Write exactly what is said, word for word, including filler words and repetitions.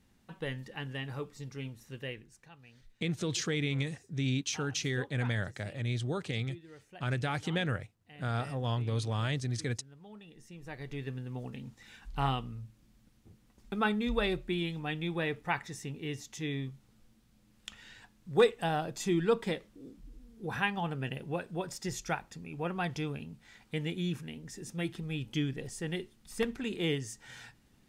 and then hopes and dreams for the day that's coming. Infiltrating the church here in America, and he's working on a documentary uh, along those lines, and he's going to... In the morning, it seems like I do them in the morning. Um, and my new way of being, my new way of practicing is to wait, uh, to look at, well, hang on a minute, what what's distracting me? What am I doing in the evenings? It's making me do this. And it simply is